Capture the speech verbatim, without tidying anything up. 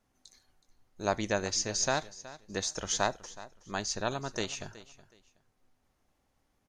La vida de Cèsar, destrossat, mai serà la mateixa.